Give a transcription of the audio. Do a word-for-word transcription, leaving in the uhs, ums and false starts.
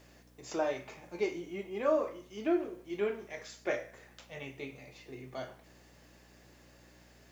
It's like okay, you you know you don't you don't expect anything actually, but